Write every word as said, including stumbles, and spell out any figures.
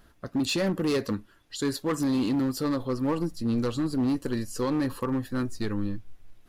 Отмечаем при этом, что использование инновационных возможностей не должно заменить традиционные формы финансирования.